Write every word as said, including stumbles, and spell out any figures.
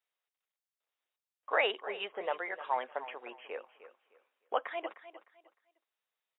Great, or use the number you're calling from to reach you. What kind of